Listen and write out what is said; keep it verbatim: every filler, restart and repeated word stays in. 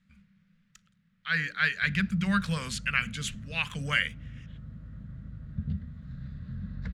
I, I, I get the door closed and I just walk away.